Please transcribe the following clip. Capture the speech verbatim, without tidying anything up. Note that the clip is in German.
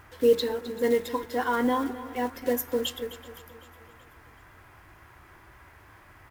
Später seine Tochter Anna erbte das Grundstück.